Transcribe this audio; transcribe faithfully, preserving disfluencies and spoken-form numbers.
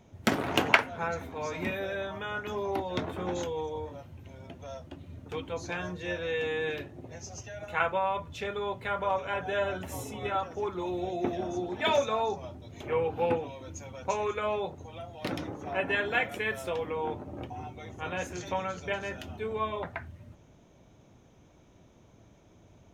حرفای من و تو، دو تا پنجره، کباب چلو، کباب عدل، سیا پولو، یولو یوهو پولو عدل likes it solo and this is Tony Bennett duo.